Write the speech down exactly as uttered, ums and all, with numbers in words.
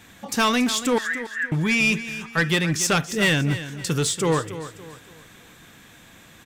telling story, we are getting sucked in to the story.